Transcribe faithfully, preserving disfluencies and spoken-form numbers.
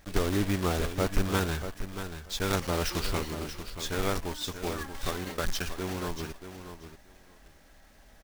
دایه بی معرفت منه. چقدر براش خوشحال بودم، چقدر قصه خوردم تا این بچهش بمونه.